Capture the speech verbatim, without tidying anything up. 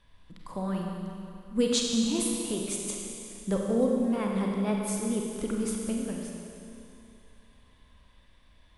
coin, which in his haste the old man had let slip through his fingers.